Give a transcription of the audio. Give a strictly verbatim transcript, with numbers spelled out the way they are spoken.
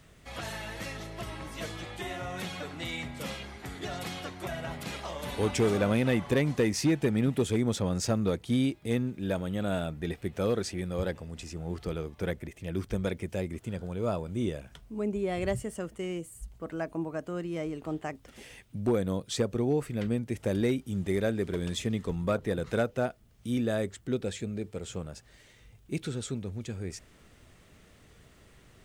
ocho de la mañana y treinta y siete minutos, seguimos avanzando aquí en la mañana del Espectador, recibiendo ahora con muchísimo gusto a la doctora Cristina Lustenberg. ¿Qué tal, Cristina? ¿Cómo le va? Buen día. Buen día, gracias a ustedes por la convocatoria y el contacto. Bueno, se aprobó finalmente esta Ley Integral de Prevención y Combate a la Trata y la Explotación de Personas. Estos asuntos muchas veces